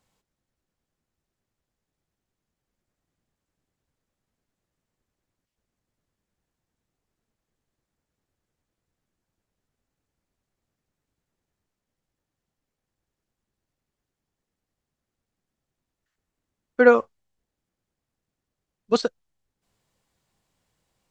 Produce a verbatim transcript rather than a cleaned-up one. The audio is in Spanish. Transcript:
Pero vos,